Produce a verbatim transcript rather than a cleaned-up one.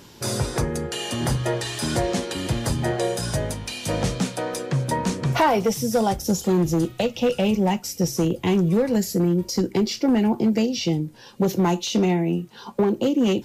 Hi, this is Alexis Lindsay, aka Lextasy, and you're listening to Instrumental Invasion with Mike Shamari on eighty-eight